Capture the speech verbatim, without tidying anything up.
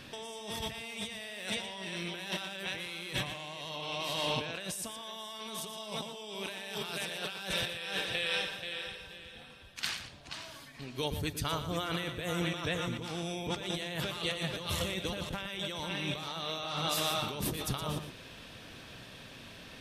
گفتن بین بین یه یه دو پیامبر گفتن